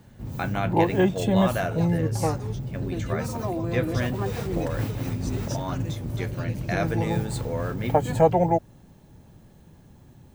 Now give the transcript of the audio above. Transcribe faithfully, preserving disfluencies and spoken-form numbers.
I'm not getting a whole lot out of this. Can we try something different? Or can we move on to different avenues? Or maybe...